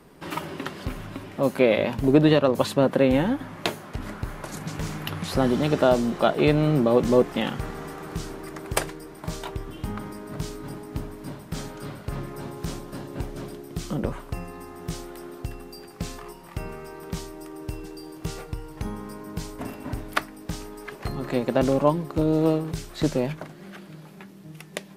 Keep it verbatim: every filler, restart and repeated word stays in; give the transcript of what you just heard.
Oke, begitu cara lepas baterainya. Selanjutnya kita bukain baut-bautnya. Aduh. Oke, kita dorong ke situ ya.